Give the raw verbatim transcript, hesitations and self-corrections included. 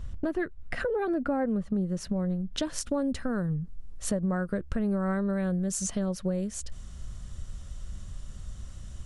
"Mother, come round the garden with me this morning, just one turn," said Margaret, putting her arm around Missus Hale's waist.